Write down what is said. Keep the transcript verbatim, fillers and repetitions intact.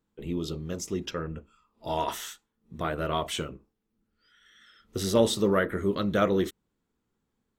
He was immensely turned off by that option. This is also the Riker who undoubtedly